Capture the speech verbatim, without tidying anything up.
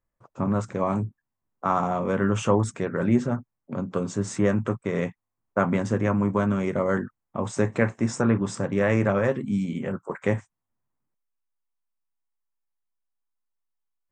personas que van a ver los shows que realiza. Entonces siento que también sería muy bueno ir a verlo. ¿A usted qué artista le gustaría ir a ver y el por qué?